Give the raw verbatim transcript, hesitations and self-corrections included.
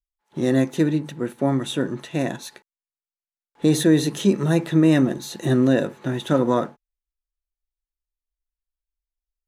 an activity to perform a certain task. Okay, so he's to keep my commandments and live. Now he's talking about